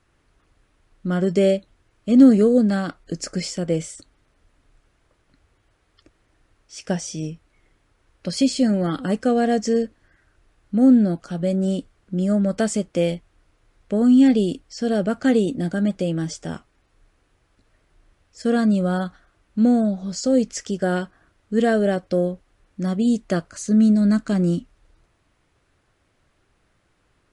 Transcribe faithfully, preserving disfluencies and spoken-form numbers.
まるで絵のような美しさです。しかし、年春は相変わらず門の壁に身を持たせて、ぼんやり空ばかり眺めていました。空にはもう細い月がうらうらとなびいた霞の中に、